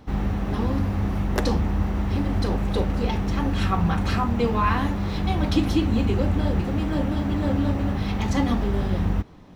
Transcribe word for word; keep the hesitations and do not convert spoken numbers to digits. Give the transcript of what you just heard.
แล้วจบให้มันจบจบคือแอคชั่นทำอะทำเดี๋ยววะแม่งมาคิดคิดอย่างนี้เดี๋ยวก็เลิกเดี๋ยวก็ไม่เลิกเลิกไม่เลิกเลิกไม่เลิกแอคชั่นทำไปเลย